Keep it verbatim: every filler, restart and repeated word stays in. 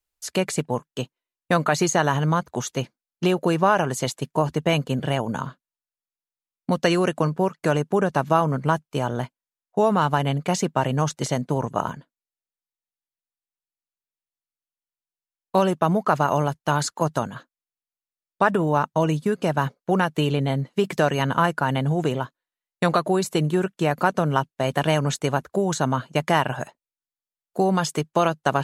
Keksipurkki, jonka sisällä hän matkusti, liukui vaarallisesti kohti penkin reunaa. Mutta juuri kun purkki oli pudota vaunun lattialle, huomaavainen käsipari nosti sen turvaan. Olipa mukava olla taas kotona. Padua oli jykevä, punatiilinen, Victorian aikainen huvila, jonka kuistin jyrkkiä katonlappeita reunustivat kuusama ja kärhö. Kuumasti porottava